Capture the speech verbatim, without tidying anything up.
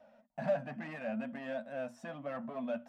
Det blir det. Det blir uh, Silver Bullet